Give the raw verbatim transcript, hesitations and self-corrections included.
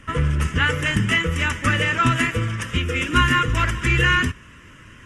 La sentencia fue de Herodes y firmada por Pilato.